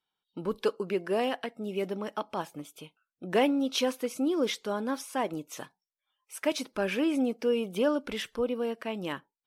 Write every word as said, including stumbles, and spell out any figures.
будто убегая от неведомой опасности. Ганне часто снилось, что она всадница, скачет по жизни, то и дело пришпоривая коня.